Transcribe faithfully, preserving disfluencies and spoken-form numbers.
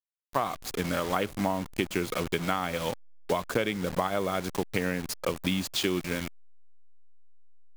props in their lifelong pictures of denial while cutting the biological parents of these children